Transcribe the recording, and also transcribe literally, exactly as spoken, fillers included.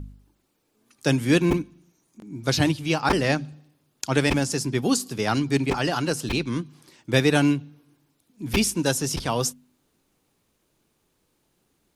dann würden wahrscheinlich wir alle, oder wenn wir uns dessen bewusst wären, würden wir alle anders leben, weil wir dann wissen, dass es sich aus